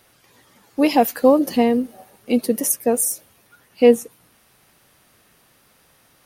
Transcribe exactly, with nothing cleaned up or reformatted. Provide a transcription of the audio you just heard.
We have called him in to discuss his